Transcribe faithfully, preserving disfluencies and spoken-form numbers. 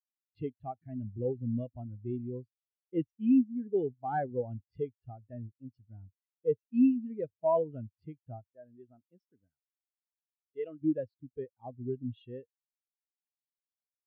TikTok kind of blows them up on the videos. It's easier to go viral on TikTok than Instagram. It's easier to get followers on TikTok than it is on Instagram. They don't do that stupid algorithm shit.